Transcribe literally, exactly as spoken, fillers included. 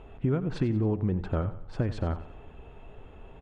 You ever see Lord Minto? Say so.